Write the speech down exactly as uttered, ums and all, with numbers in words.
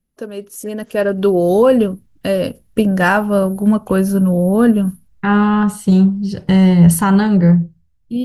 da medicina que era do olho, é, pingava alguma coisa no olho. Ah, sim. j- É, Sananga.